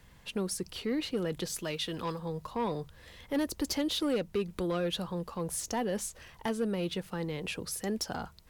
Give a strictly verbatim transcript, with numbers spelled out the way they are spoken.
national security legislation on Hong Kong, and it's potentially a big blow to Hong Kong's status as a major financial centre.